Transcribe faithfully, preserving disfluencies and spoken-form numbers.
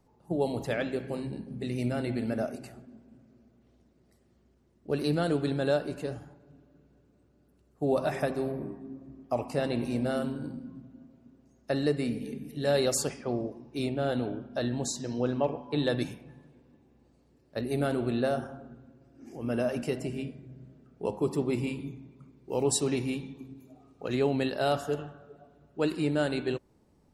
هو متعلق بالإيمان بالملائكة، والإيمان بالملائكة هو أحد أركان الإيمان الذي لا يصح إيمان المسلم والمرء إلا به. الإيمان بالله وملائكته وكتبه ورسله واليوم الآخر، والإيمان بالقدر